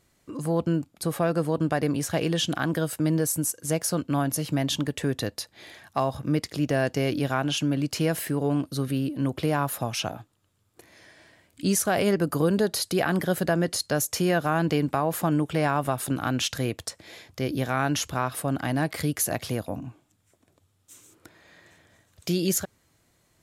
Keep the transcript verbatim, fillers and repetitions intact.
wurden, zufolge wurden bei dem israelischen Angriff mindestens sechsundneunzig Menschen getötet, auch Mitglieder der iranischen Militärführung sowie Nuklearforscher. Israel begründet die Angriffe damit, dass Teheran den Bau von Nuklearwaffen anstrebt. Der Iran sprach von einer Kriegserklärung. Die Isra-